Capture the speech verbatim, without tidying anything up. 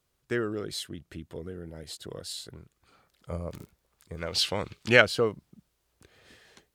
they were really sweet people. They were nice to us, and um, and that was fun. Yeah, so